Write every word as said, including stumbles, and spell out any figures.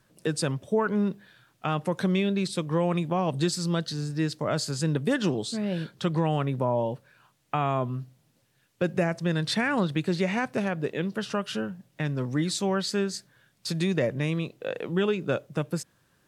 It's important uh, for communities to grow and evolve just as much as it is for us as individuals right. to grow and evolve. Um, but that's been a challenge because you have to have the infrastructure and the resources to do that. Naming uh, really the, the